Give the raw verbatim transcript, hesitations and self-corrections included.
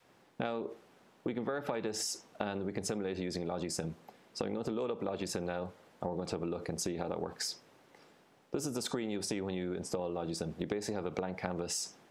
Now, we can verify this and we can simulate it using Logisim. So I'm going to load up Logisim now, and we're going to have a look and see how that works. This is the screen you'll see when you install Logisim. You basically have a blank canvas